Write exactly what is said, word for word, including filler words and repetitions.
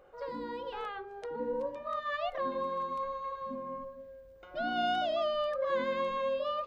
这样不快乐。